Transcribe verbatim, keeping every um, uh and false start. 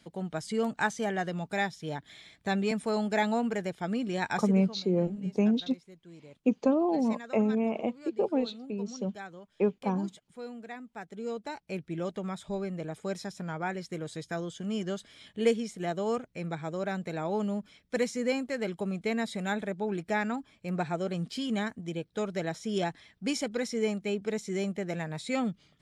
Su compasión hacia la democracia. También fue un gran hombre de família. Cometido, entende? Então, é, é, fica mais difícil. Eu tá. Bush fue un gran patriota, el piloto más joven de las fuerzas navales de los Estados Unidos, legislador, embajador ante la ONU, presidente del Comité Nacional Republicano, embajador en China, director de la C I A, vicepresidente y presidente de la Nación.